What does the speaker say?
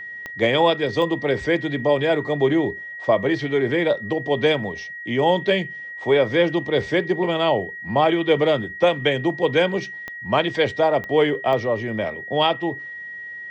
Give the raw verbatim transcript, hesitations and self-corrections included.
Ganhou a adesão do prefeito de Balneário Camboriú, Fabrício de Oliveira, do Podemos. E ontem foi a vez do prefeito de Blumenau, Mário Debrandi, também do Podemos, manifestar apoio a Jorginho Melo. Um ato